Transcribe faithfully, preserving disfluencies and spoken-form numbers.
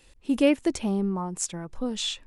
He gave the tame monster a push.